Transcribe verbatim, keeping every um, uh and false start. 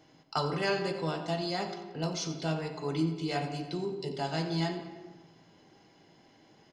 Aurrealdeko atariak lau zutabe korintiar ditu eta gainean